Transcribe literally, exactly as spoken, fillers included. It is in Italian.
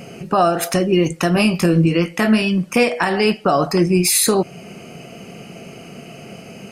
porta direttamente o indirettamente alle ipotesi sopra